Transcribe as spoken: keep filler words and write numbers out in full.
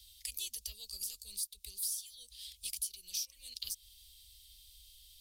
Дней до того, как закон вступил в силу, Екатерина Шульман